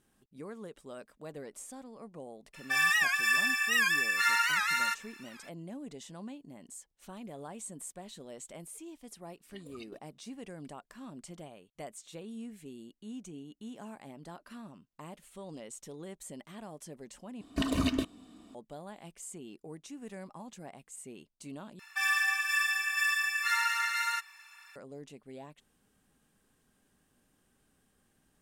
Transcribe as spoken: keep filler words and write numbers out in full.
Your lip look, whether it's subtle or bold, can last up to one full year with optimal treatment and no additional maintenance. Find a licensed specialist and see if it's right for you at Juvederm dot com today. That's J U V E D E R M dot com. Add fullness to lips in adults over twenty. Bella X C or Juvederm Ultra X C. Do not use allergic reaction.